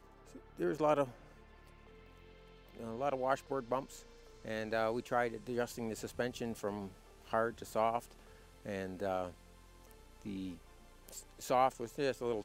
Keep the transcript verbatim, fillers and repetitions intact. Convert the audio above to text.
There's a lot of you know, a lot of washboard bumps, and uh, we tried adjusting the suspension from hard to soft, and uh, the soft was just a little